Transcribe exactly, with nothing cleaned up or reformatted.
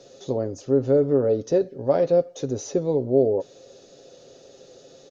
influence reverberated right up to the Civil War.